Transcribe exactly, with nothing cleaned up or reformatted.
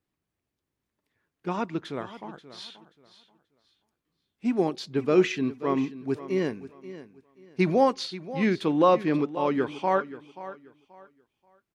God looks at our hearts. He wants devotion from within. He wants you to love Him with all your heart,